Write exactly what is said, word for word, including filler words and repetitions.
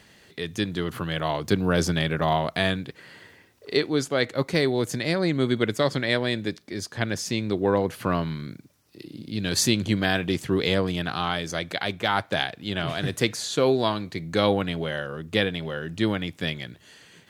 It didn't do it for me at all. It didn't resonate at all. And it was like, okay, well, it's an alien movie, but it's also an alien that is kind of seeing the world from, you know, seeing humanity through alien eyes. I, I got that, you know, and it takes so long to go anywhere or get anywhere or do anything. And